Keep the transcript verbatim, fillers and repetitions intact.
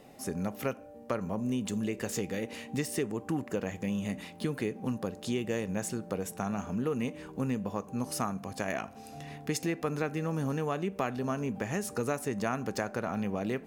से नफरत पर मबनी जुमले कसे गए जिससे वो टूट कर रह गई हैं, क्योंकि उन पर किए गए नस्ल परस्ताना हमलों ने उन्हें बहुत नुकसान पहुंचाया। पिछले पंद्रह दिनों में होने वाली पार्लिमानी बहस, गजा से जान बचाकर आने वाले